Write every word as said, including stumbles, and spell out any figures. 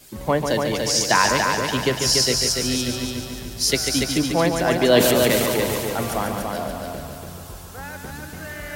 Points, I'd be ecstatic. If he gets sixty, sixty-two points, I'd be like, okay, cool, I'm fine with that.